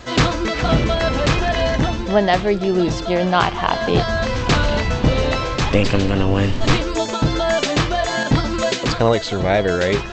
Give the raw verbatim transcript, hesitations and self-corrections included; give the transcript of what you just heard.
Whenever you lose, you're not happy. I think I'm gonna win. It's kind of like Survivor, right?